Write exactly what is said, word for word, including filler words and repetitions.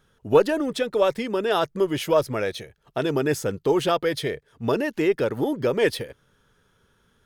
વજન ઊંચકવાથી મને આત્મવિશ્વાસ મળે છે અને મને સંતોષ આપે છે. મને તે કરવું ગમે છે.